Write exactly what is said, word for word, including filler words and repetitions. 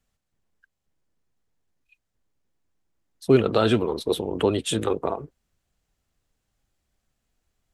そういうのは大丈夫なんですか？その土日なんか。